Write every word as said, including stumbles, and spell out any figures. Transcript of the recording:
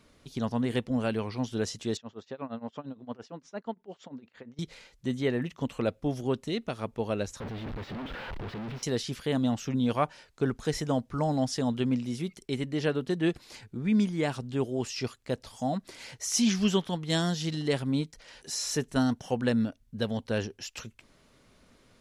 et qu'il entendait répondre à l'urgence de la situation sociale en annonçant une augmentation de cinquante pour cent des crédits dédiés à la lutte contre la pauvreté par rapport à la stratégie précédente. Bon, c'est difficile à chiffrer, hein, mais on soulignera que le précédent plan lancé en deux mille dix-huit était déjà doté de huit milliards d'euros sur quatre ans. Si je vous entends bien, Gilles Lhermitte, c'est un problème davantage structurel.